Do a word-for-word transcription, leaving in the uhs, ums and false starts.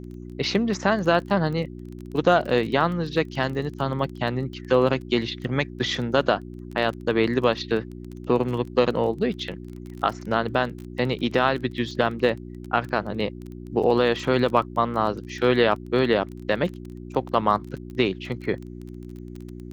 E şimdi sen zaten hani burada e, yalnızca kendini tanımak, kendini kitle olarak geliştirmek dışında da hayatta belli başlı sorumlulukların olduğu için aslında hani ben seni ideal bir düzlemde Erkan hani bu olaya şöyle bakman lazım, şöyle yap, böyle yap demek çok da mantıklı değil. Çünkü